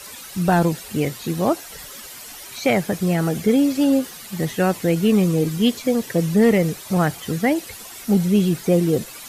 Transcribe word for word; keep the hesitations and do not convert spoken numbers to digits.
баровският живот. Шефът няма грижи, защото един енергичен, кадърен млад човек му движи целият